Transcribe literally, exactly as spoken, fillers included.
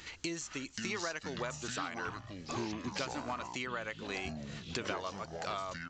is the theoretical web designer who doesn't want to theoretically develop a, uh,